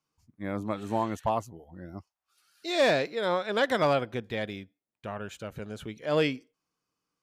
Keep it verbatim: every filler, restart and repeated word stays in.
you know, as much as long as possible, you know. Yeah, you know, and I got a lot of good daddy daughter stuff in this week. Ellie,